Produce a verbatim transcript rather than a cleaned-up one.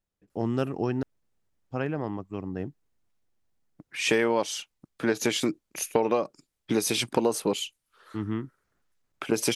Onların oyunları parayla mı almak zorundayım? Şey var. PlayStation Store'da PlayStation Plus var. Hı hı. PlayStation